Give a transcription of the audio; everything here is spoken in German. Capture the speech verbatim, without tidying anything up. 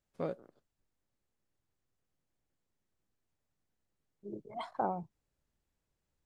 Voll. Ja.